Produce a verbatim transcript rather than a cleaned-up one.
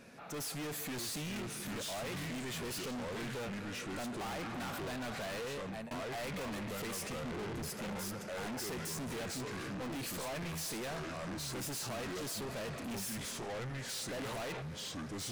dass wir für Sie, für euch, liebe Schwestern und Brüder, dann bald nach deiner Weihe einen eigenen festlichen Gottesdienst ansetzen werden. Und ich freue mich sehr, dass es heute soweit ist. Weil heute